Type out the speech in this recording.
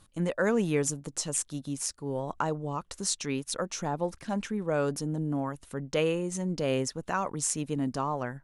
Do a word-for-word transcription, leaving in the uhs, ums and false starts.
In the early years of the Tuskegee School, I walked the streets or traveled country roads in the North for days and days without receiving a dollar.